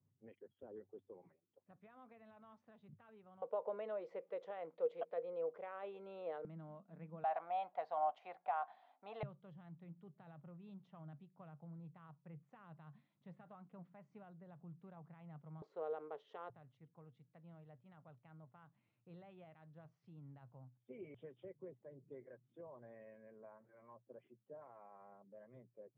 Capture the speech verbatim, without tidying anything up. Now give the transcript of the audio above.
necessario in questo momento. Sappiamo che nella nostra città vivono poco meno di settecento cittadini ucraini, almeno regolarmente sono circa milleottocento in tutta la provincia, una piccola comunità apprezzata. C'è stato anche un festival della cultura ucraina promosso dall'ambasciata al Circolo Cittadino di Latina qualche anno fa e lei era già sindaco. Sì, c'è, c'è questa integrazione nella, nella nostra città, veramente